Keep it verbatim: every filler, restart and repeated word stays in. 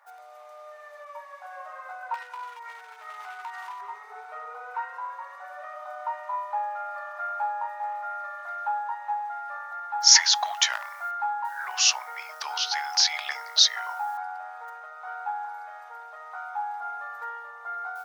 Se escuchan los sonidos del silencio.